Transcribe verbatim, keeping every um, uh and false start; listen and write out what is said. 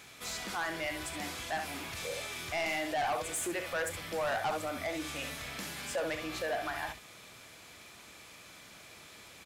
time management, that one. And that I was a student first before I was on any team. So making sure that my